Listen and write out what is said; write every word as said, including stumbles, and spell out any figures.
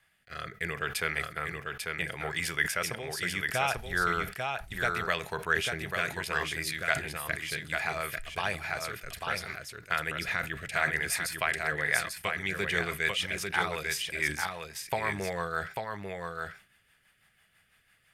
Um, in order to make them, in order to make you know, more easily accessible, you know, more so easily you've accessible. Got your, so you've got you've got the Umbrella Corporation, you've got your zombies, you've got your infection, you have a biohazard that's present, um, and you have your protagonist who's fighting their way out. But Milla Jovovich as Alice is far more, far more.